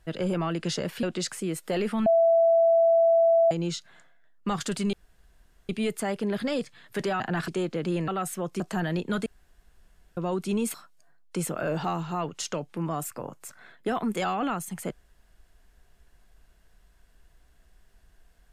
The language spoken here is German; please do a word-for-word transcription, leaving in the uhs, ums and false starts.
Der ehemalige Chef war ein Telefon. Machst du deine Bücher eigentlich nicht? Für die nach den Anlass, wo die nicht noch die weil deine die so, äh, halt, stopp, um was geht's? Ja, um den Anlass. Ich gesagt,